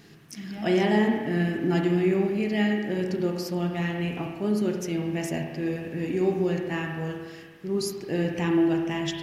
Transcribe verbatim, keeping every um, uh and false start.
Igen. A jelen nagyon jó hírrel tudok szolgálni, a konzorcium vezető jó voltából plusz támogatást